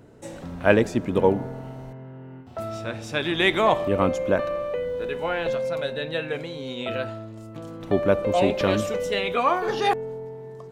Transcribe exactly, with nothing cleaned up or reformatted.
Alex est plus drôle. Salut les gars! Il est rendu plate. Vous allez voir, je ressemble à Daniel Lemire. Trop plate pour ses chums. Soutien-gorge!